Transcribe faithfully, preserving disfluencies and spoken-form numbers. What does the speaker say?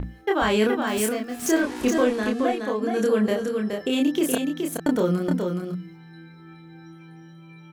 വയറും വയറും ഇപ്പോൾ നന്നായി പോകുന്നത് കൊണ്ട് എനിക്ക് എനിക്ക് തോന്നുന്നു തോന്നുന്നു